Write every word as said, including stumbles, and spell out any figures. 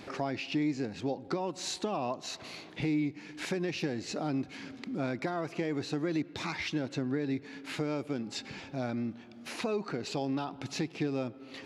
Christ Jesus. What God starts, he finishes. And uh, Gareth gave us a really passionate and really fervent um, focus on that particular